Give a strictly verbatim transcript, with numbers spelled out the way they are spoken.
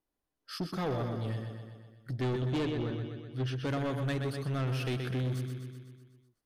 Szukała mnie. Gdy odbiegłem, wyszperała w najdoskonalszej kryjówce.